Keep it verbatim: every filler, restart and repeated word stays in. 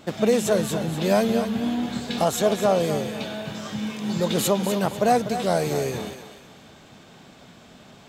Expresa de su cumpleaños acerca de lo que son buenas prácticas y de